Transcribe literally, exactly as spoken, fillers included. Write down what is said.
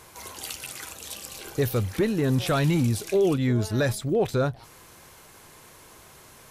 If a billion Chinese all use less water,